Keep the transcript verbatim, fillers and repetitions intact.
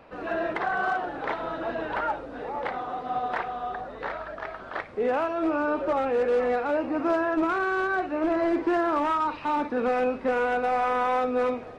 يا المطير عقب ما ذنيت وحت بالكلام